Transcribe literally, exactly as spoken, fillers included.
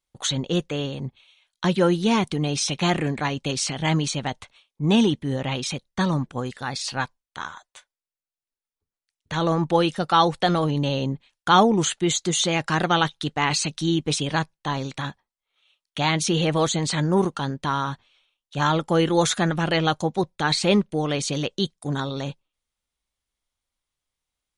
eteen ajoi jäätyneissä kärrynraiteissa rämisevät nelipyöräiset talonpoikaisrattaat. Talonpoika kauhtanoineen, kaulus pystyssä ja karvalakki päässä kiipesi rattailta, käänsi hevosensa nurkantaa ja alkoi ruoskan varrella koputtaa sen puoleiselle ikkunalle,